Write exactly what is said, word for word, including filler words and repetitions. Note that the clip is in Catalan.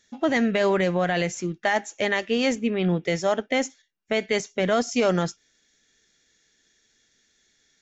No podem veure vora les ciutats en aquelles diminutes hortes fetes per oci o nostàlgia.